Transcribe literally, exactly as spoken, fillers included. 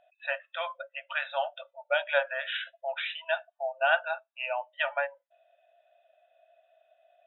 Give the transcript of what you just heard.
Cette taupe est présente au Bangladesh, en Chine, en Inde et en Birmanie.